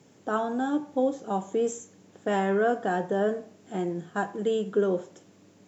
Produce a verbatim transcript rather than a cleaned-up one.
Towner Post Office Farrer Garden and Hartley